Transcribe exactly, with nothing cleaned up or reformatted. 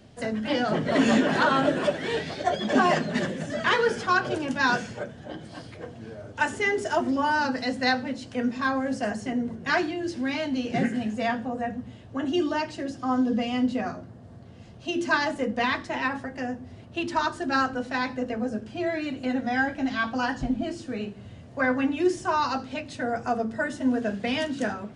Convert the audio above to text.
And Bill. Um, but I was talking about a sense of love as that which empowers us. And I use Randy as an example that when he lectures on the banjo, he ties it back to Africa. He talks about the fact that there was a period in American Appalachian history where when you saw a picture of a person with a banjo,